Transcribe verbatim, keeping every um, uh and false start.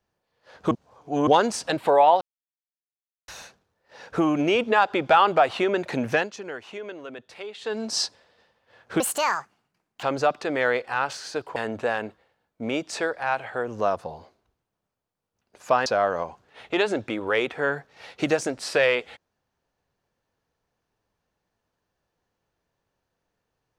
who once and for all, who need not be bound by human convention or human limitations, who still comes up to Mary, asks a question, and then meets her at her level, finds sorrow. He doesn't berate her. He doesn't say,